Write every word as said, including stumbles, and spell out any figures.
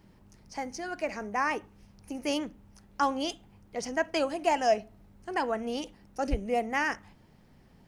ฉันเชื่อว่าแกทำได้จริงๆเอางี้เดี๋ยวฉันจะติวให้แกเลยตั้งแต่วันนี้จนถึงเดือนหน้า